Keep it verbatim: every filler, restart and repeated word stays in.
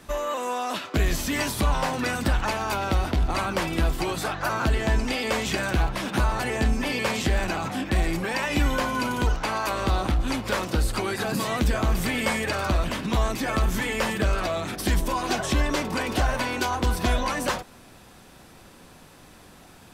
Preciso aumentar a minha força alienígena, alienígena, em meio a tantas coisas. Mantém a vida, mantém a vida. Se for no time, bem Kevin, novos vilões.